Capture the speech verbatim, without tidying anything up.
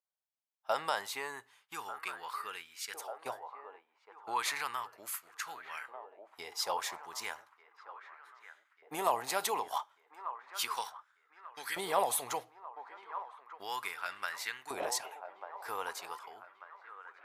韩半仙又给我喝了一些草药，我身上那股腐臭味也消失不见了。您老人家救了我，以后我给您养老送终。我给韩半仙跪了下来，磕了几个头。